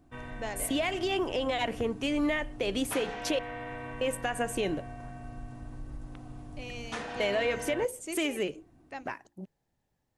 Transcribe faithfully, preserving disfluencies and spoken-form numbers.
Dale. Si alguien en Argentina te dice che, ¿qué estás haciendo? Eh, ¿Te doy opciones? Sí, sí. sí. sí. Va.